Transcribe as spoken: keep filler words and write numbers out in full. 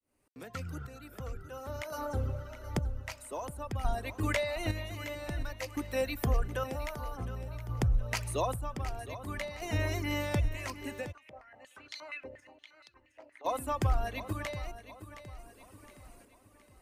मैं देखूं तेरी फोटो सौ सौ बार कुड़े, मैं देखूं तेरी फोटो सौ सौ बार कुड़े, के उठ दे सौ सौ बार कुड़े।